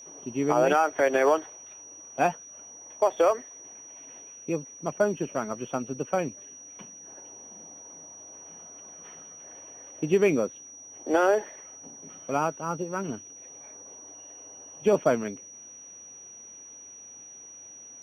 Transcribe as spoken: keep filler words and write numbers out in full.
Did you ring oh, me? I haven't found no one. Eh? What's up? Yeah, my phone just rang. I've just answered the phone. Did you ring us? No. Well, how, how did it ring then? Did your phone ring?